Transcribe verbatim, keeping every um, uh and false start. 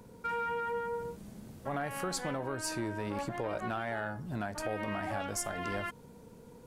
When I first went over to the people at N I A R and I told them I had this idea,